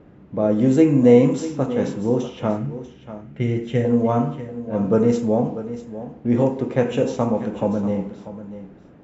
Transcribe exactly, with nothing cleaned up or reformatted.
By using names such as Rose Chan, Teh Cheang Wan, and Bernice Wong, we hope to capture some of the common names.